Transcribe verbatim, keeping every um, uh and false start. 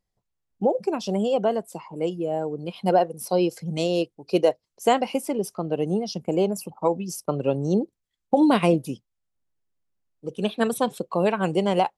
ممكن عشان هي بلد ساحلية وإن إحنا بقى بنصيف هناك وكده، بس أنا بحس الإسكندرانيين عشان كان ليا ناس صحابي إسكندرانيين هم عادي. لكن إحنا مثلا في القاهرة عندنا لأ،